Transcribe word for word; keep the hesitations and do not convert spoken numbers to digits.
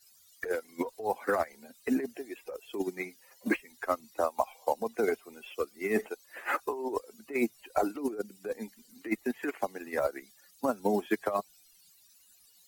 oħrajn illi bdew jistaqsuni biex inkanta magħhom u bdew jagħtuni s-soljiet u bdejt allura bdejt insir familjari mal-mużika